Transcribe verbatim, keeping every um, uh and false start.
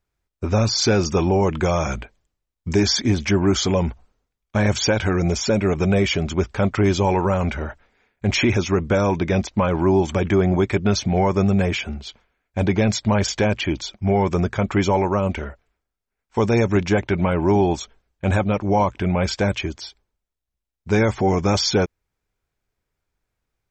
Thus says the Lord God, This is Jerusalem. I have set her in the center of the nations with countries all around her, and she has rebelled against my rules by doing wickedness more than the nations, and against my statutes more than the countries all around her. For they have rejected my rules, and have not walked in my statutes. Therefore thus said